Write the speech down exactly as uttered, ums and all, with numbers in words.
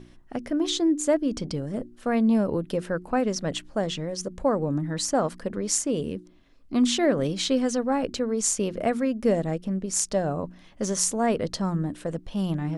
I commissioned Zebi to do it, for I knew it would give her quite as much pleasure as the poor woman herself could receive, and surely she has a right to receive every good I can bestow as a slight atonement for the pain I have